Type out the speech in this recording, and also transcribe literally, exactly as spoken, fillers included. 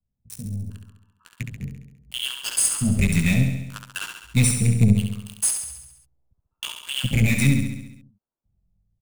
определяет, поскольку проводил